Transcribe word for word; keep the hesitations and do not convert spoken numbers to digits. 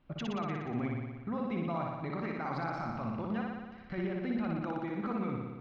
Chung làm việc của mình, luôn tìm tòi để có thể tạo ra sản phẩm tốt nhất, thể hiện tinh thần cầu tiến không ngừng.